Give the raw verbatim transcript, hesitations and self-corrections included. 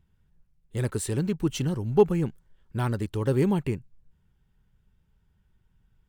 எனக்கு சிலந்திப் பூச்சினா ரொம்ப பயம். நான் அதை தொடவே மாட்டேன்.